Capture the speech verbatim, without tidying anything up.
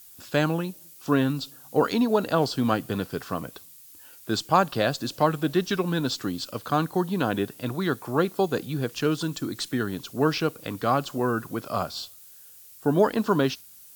family, friends, or anyone else who might benefit from it. This podcast is part of the digital ministries of Concord United, and we are grateful that you have chosen to experience worship and God's Word with us. For more information,